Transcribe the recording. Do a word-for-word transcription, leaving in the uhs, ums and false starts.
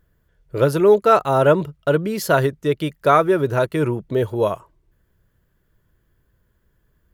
ग़ज़लों का आरंभ अरबी साहित्य की काव्य विधा के रूप में हुआ।